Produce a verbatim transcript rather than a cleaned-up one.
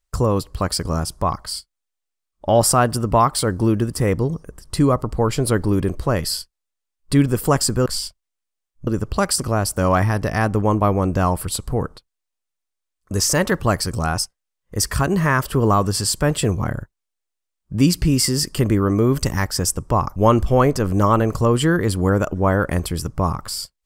closed plexiglass box. All sides of the box are glued to the table. The two upper portions are glued in place. Due to the flexibility of the plexiglass, though, I had to add the one by one dowel for support. The center plexiglass is cut in half to allow the suspension wire. These pieces can be removed to access the box. One point of non-enclosure is where that wire enters the box.